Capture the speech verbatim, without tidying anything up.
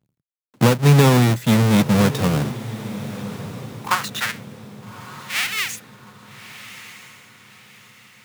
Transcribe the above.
Let me know if you need more time. Question.